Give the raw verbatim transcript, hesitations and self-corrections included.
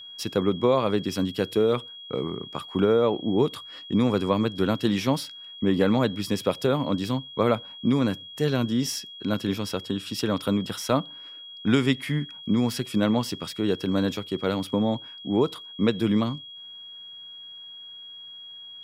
ces tableaux de bord avec des indicateurs euh, par couleur ou autres. Et nous, on va devoir mettre de l'intelligence, mais également être business partner en disant, voilà, nous, on a tel indice, l'intelligence artificielle est en train de nous dire ça. Le vécu, nous, on sait que finalement, c'est parce qu'il y a tel manager qui n'est pas là en ce moment ou autre. Mettre de l'humain.